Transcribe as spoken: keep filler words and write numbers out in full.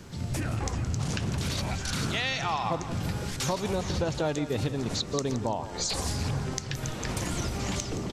Yeah! Probably, probably not the best idea to hit an exploding box.